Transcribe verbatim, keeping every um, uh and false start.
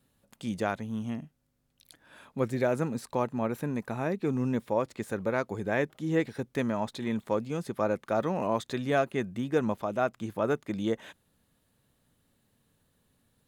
की जा रही हैं। वज़ीर-ए-आज़म स्कॉट मॉरिसन ने कहा है कि उन्होंने फ़ौज के सरबराह को हिदायत की है कि खित्ते में ऑस्ट्रेलियन फ़ौजियों, सिफारतकारों और ऑस्ट्रेलिया के दीगर मफादात की हिफाजत के लिए